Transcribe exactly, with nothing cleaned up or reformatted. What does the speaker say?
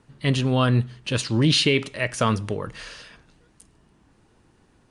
Engine one just reshaped Exxon's board.